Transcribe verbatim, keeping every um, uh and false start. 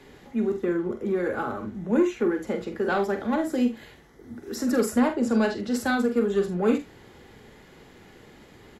you with your your um, moisture retention, because I was like, honestly, since it was snapping so much, it just sounds like it was just moisture.